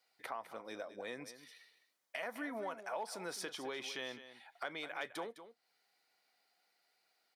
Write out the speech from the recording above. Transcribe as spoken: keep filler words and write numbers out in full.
confidently that wins. Everyone else in this situation, I mean, I don't